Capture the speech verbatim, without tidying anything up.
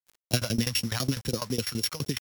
As I mentioned, we haven't put it up there for the Scottish